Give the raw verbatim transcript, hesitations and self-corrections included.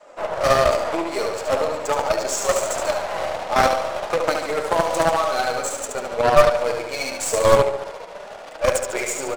uh, audios. I really don't. I just listen to them. I put my earphones on and I listen to them while I play the game. So that's basically what